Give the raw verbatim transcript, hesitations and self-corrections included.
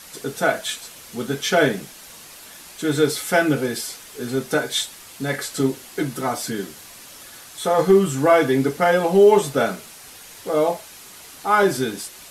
attached with a chain, just as Fenris is attached next to Yggdrasil. So who's riding the pale horse then? Well, Isis,